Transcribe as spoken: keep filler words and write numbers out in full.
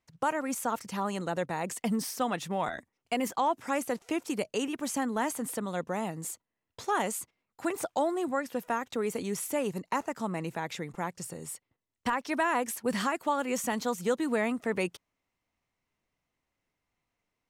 buttery soft Italian leather bags, and so much more. And is all priced at fifty to eighty percent less than similar brands. Plus, Quince only works with factories that use safe and ethical manufacturing practices. Pack your bags with high-quality essentials you'll be wearing for vacation.